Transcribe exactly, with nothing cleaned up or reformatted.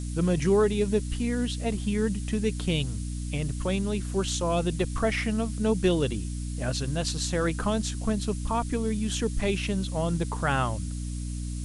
The majority of the peers adhered to the king, and plainly foresaw the depression of nobility as a necessary consequence of popular usurpations on the crown.